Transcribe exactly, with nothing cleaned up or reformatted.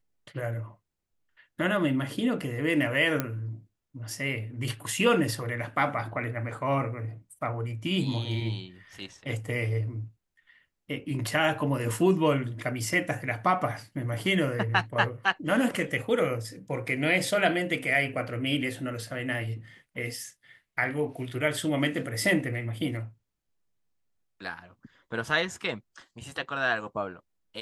claro. No, no, me imagino que deben haber, no sé, discusiones sobre las papas, cuál es la mejor, favoritismos y Y sí, sí. este, eh, hinchadas como de fútbol, camisetas de las papas, me imagino. De- por... No, no, es que te juro, es- porque no es solamente que hay cuatro mil, eso no lo sabe nadie, es algo cultural sumamente presente, me imagino. Claro. Pero ¿sabes qué? Me hiciste acordar algo, Pablo.